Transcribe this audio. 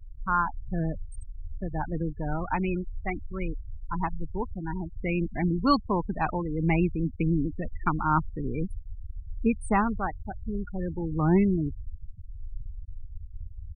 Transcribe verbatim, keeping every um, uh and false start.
heart hurts for that little girl. I mean, thankfully, I have the book and I have seen, and we will talk about all the amazing things that come after this. It sounds like such an incredible lonely.